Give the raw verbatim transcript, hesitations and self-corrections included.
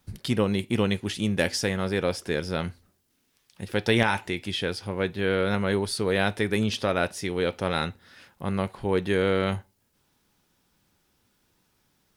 ironikus indexein azért azt érzem. Egyfajta játék is ez, ha vagy nem a jó szó a játék, de installációja talán annak, hogy